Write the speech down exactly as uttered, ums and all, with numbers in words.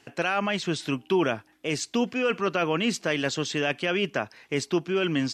trama y su estructura. Estúpido el protagonista y la sociedad que habita. Estúpido el mensaje.